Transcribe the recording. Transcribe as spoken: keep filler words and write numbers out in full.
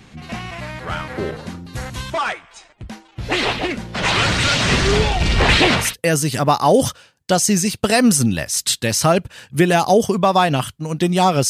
Ist er sich aber auch, dass sie sich bremsen lässt. Deshalb will er auch über Weihnachten und den Jahres